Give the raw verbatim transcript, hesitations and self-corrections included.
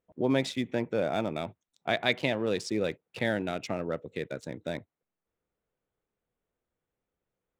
What makes you think that I don't know. I I can't really see, like, Karen not trying to replicate that same thing.